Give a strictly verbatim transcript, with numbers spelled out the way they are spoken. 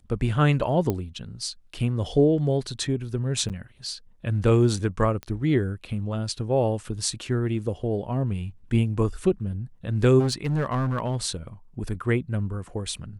But behind all the legions came the whole multitude of the mercenaries, and those that brought up the rear came last of all for the security of the whole army, being both footmen and those in their armor also, with a great number of horsemen.